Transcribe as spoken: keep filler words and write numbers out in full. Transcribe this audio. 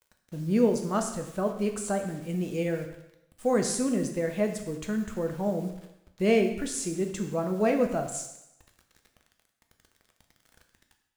The mules must have felt the excitement in the air, for as soon as their heads were turned toward home, they proceeded to run away with us.